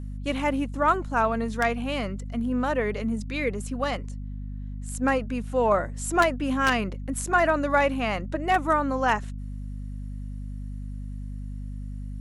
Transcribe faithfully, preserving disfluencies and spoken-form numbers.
Yet had he Throngplow in his right hand, and he muttered in his beard as he went, "Smite before, smite behind, and smite on the right hand, but never on the left."